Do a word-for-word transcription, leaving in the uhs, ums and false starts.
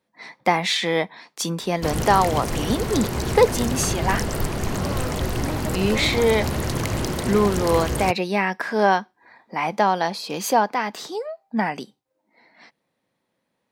但是今天轮到我给你一个惊喜啦。于是露露带着亚克来到了学校大厅那里。